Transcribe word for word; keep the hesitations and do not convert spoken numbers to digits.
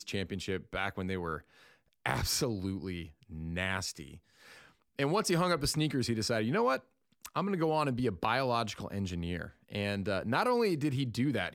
championship back when they were absolutely nasty. And once he hung up the sneakers, he decided, you know what? I'm going to go on and be a biological engineer. And uh, not only did he do that,